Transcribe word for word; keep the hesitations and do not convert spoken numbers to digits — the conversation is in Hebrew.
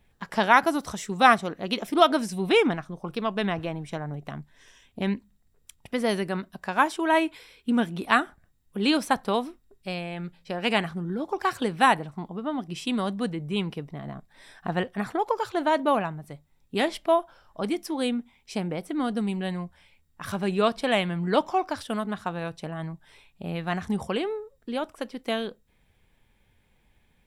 הכרה כזאת חשובה, של להגיד, אפילו אגב זבובים, אנחנו חולקים הרבה מהגנים שלנו איתם. יש בזה, זה גם הכרה שאולי היא מרגיעה, או לי עושה טוב, שרגע, אנחנו לא כל כך לבד, אנחנו הרבה פעמים מרגישים מאוד בודדים כבני אדם, אבל אנחנו לא כל כך לבד בעולם הזה. יש פה עוד יצורים שהם בעצם מאוד דומים לנו, החוויות שלהם הן לא כל כך שונות מהחוויות שלנו, ואנחנו יכולים להיות קצת יותר